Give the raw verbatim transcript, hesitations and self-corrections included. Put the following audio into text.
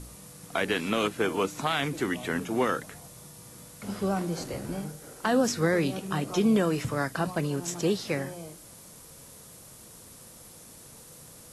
I didn't know if it was time to return to work. I was worried. I didn't know if our company would stay here.